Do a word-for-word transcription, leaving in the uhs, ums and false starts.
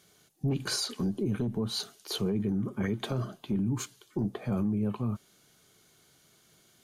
Nyx und Erebos zeugen Aither, die Luft- und Hellmeere.